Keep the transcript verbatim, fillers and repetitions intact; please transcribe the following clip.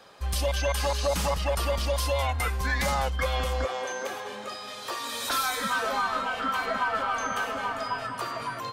Diablo.